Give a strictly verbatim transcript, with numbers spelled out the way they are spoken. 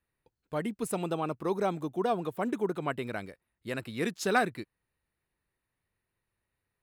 படிப்பு சம்பந்தமான புரோகிராமுக்கு கூட அவங்க ஃபண்ட் கொடுக்க மாட்டேங்கறாங்க, எனக்கு எரிச்சலா இருக்கு.